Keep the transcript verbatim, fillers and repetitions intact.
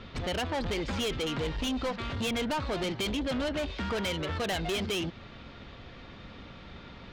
terrazas del siete y del cinco y en el bajo del tendido nueve con el mejor ambiente y